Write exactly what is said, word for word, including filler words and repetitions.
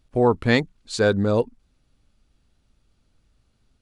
"Poor Pink," said Milt.